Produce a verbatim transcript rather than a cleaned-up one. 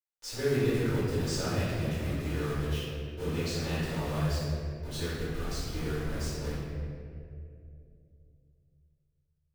It's very difficult to decide to contribute to Eurovision. What makes a man tell lies? Observed the prosecutor impressively.